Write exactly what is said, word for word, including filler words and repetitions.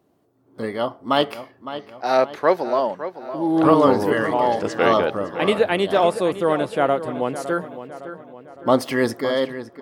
There you go, Mike. Mike. Uh, Provolone. Provolone. Provolone is very good. That's very good. I need to. I need to also throw in a shout out to Munster. Munster is good.